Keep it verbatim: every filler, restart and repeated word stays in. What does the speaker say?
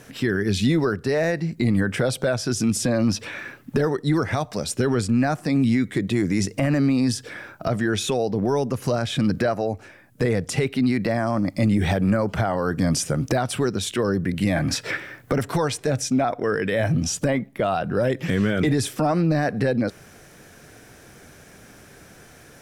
here is you were dead in your trespasses and sins. There were, you were helpless. There was nothing you could do. These enemies of your soul, the world, the flesh, and the devil, they had taken you down and you had no power against them. That's where the story begins. But of course, that's not where it ends. Thank God, right? Amen. It is from that deadness.